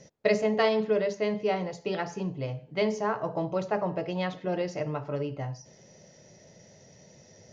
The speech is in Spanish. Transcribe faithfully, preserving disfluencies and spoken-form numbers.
Presenta inflorescencia en espiga simple, densa o compuesta con pequeñas flores hermafroditas.